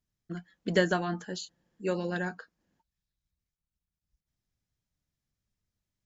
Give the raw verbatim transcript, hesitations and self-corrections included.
bir dezavantaj yol olarak.